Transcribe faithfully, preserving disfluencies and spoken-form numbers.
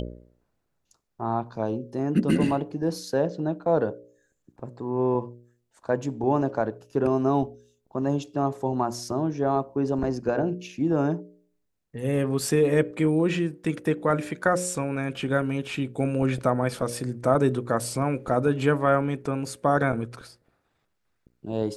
Ah, cara, entendo. Então tomara que dê certo, né, cara? Pra tu ficar de boa, né, cara? Que querendo ou não, quando a gente tem uma formação, já é uma coisa mais garantida, né? É, você é porque hoje tem que ter qualificação, né? Antigamente, como hoje está mais facilitada a educação, cada dia vai aumentando os parâmetros. É,